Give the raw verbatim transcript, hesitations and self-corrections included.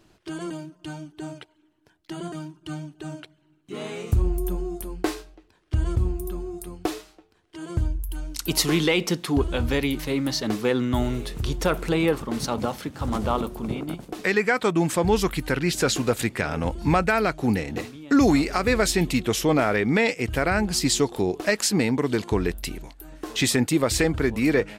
It's related to a very famous and well-known guitar player from South Africa, Madala Kunene. È legato ad un famoso chitarrista sudafricano, Madala Kunene. Lui aveva sentito suonare me e Tarang Sissoko, ex membro del collettivo. Ci sentiva sempre dire